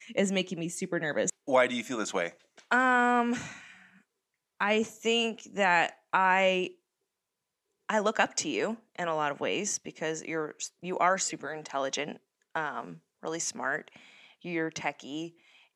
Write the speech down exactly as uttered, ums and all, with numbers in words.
is making me super nervous. Why do you feel this way? Um, I think that I I look up to you in a lot of ways because you're you are super intelligent, um, really smart. You're techie,